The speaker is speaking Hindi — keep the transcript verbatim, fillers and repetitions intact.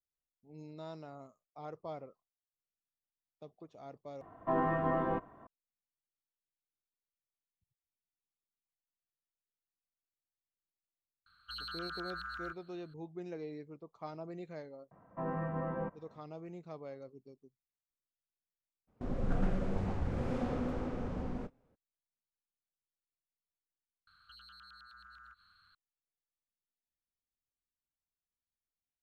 ना ना, आर पार, सब कुछ आर पार। तो फिर तुम्हें फिर तो तुझे भूख भी नहीं लगेगी, फिर तो खाना भी नहीं खाएगा, फिर तो खाना भी नहीं खा पाएगा फिर तो तू।